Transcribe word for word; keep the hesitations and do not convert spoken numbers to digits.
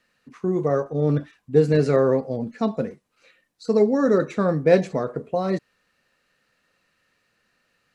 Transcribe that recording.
improve our own business, our own company. So the word or term benchmark applies